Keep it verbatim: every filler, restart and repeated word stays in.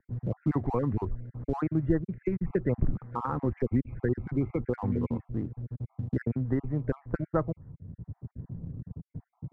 Aqui quando foi no dia vinte e seis de setembro. Ah, no dia vinte e seis de setembro. E desde então estamos acompanhando